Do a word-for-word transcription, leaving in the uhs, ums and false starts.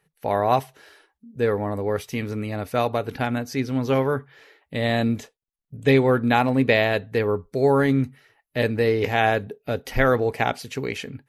far off. They were one of the worst teams in the N F L by the time that season was over. And they were not only bad, they were boring, and they had a terrible cap situation.